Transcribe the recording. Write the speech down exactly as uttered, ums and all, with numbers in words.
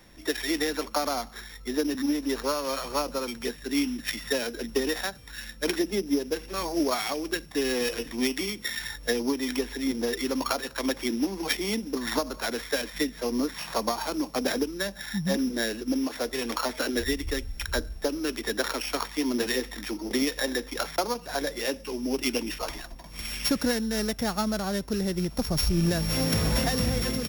لتفعيل هذا القرار. إذا الميلي غادر القصرين في ساعة البارحة. الجديد يا بسمة هو عودة الوالي والي القصرين إلى مقر إقامته منذ حين بالضبط على الساعة السادسة والنصف صباحا، وقد علمنا أن من مصادرنا الخاصة أن ذلك قد تم بتدخل شخصي من رئاسة الجمهورية التي أصرت على إعادة الأمور إلى نصابها. شكرا لك عامر على كل هذه التفاصيل.